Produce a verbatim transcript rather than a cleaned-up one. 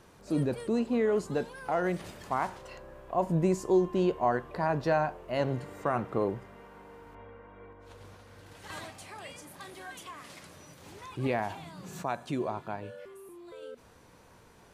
So the two heroes that aren't fat of this ulti are Kaja and Franco. Our turret is under attack. Yeah, fat you, Akai.